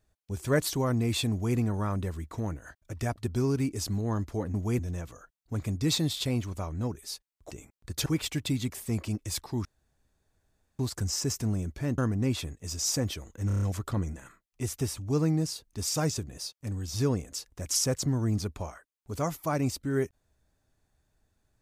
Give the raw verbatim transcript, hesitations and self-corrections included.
With threats to our nation waiting around every corner, adaptability is more important than ever. When conditions change without notice, the quick strategic thinking is crucial. Consistently and determination is essential in overcoming them. It's this willingness, decisiveness, and resilience that sets Marines apart. With our fighting spirit,